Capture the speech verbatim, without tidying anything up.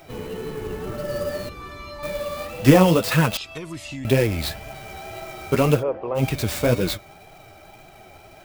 The owlets hatch every few days, but under her blanket of feathers